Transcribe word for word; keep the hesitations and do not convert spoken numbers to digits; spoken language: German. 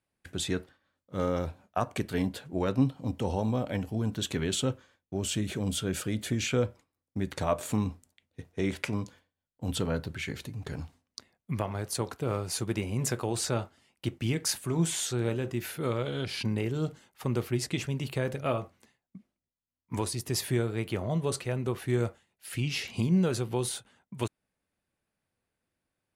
passiert, äh, abgetrennt worden. Und da haben wir ein ruhendes Gewässer, wo sich unsere Friedfischer mit Karpfen, Hechteln und so weiter beschäftigen können. Wenn man jetzt sagt, so wie die Enns, ein großer Gebirgsfluss, relativ äh, schnell von der Fließgeschwindigkeit, äh, was ist das für eine Region? Was kehren da für Fisch hin? Also was, was